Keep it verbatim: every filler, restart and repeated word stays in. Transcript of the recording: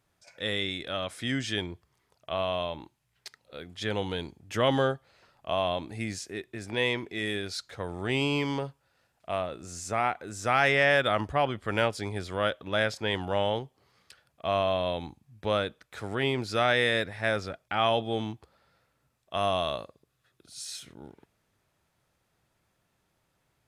a uh, fusion um, a gentleman drummer. Um, he's his name is Kareem uh, Zayed. I'm probably pronouncing his right, last name wrong, um, but Kareem Zayed has an album. Uh,